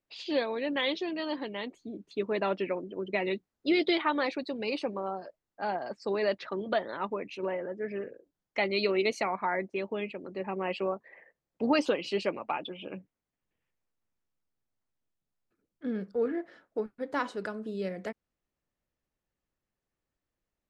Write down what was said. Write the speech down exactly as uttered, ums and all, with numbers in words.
是，我觉得男生真的很难体体会到这种，我就感觉，因为对他们来说就没什么呃所谓的成本啊或者之类的，就是感觉有一个小孩儿结婚什么，对他们来说不会损失什么吧，就是嗯，我是我是大学刚毕业，但